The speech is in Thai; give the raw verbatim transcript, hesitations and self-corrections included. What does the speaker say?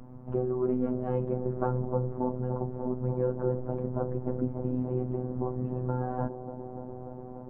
แกรู้ได้ยังไงแกไปฟังคนพวกนั้นเขาพูดมาเยอะเกินไปจนตอนแกจะไปซีเรียสเรื่องพวกนี้มา